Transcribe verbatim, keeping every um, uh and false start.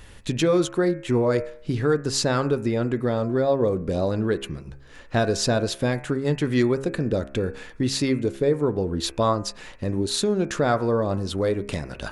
To Joe's great joy, he heard the sound of the Underground Railroad bell in Richmond, had a satisfactory interview with the conductor, received a favorable response, and was soon a traveler on his way to Canada.